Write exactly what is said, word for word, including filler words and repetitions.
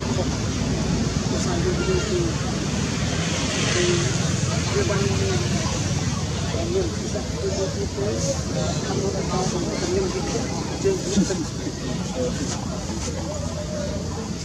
sambil begitu di bangun yang bisa begitu kamu tahu yang gitu jadi